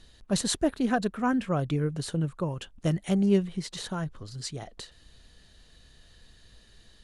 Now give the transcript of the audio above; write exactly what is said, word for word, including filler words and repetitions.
I suspect he had a grander idea of the Son of God than any of his disciples as yet.